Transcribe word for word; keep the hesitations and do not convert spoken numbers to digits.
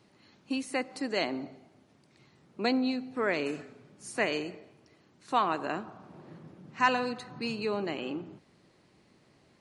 He said to them, "When you pray, say, 'Father, hallowed be your name.